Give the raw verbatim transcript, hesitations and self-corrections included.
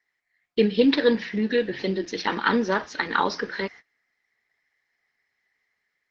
Im hinteren Flügel befindet sich am Ansatz ein ausgeprägter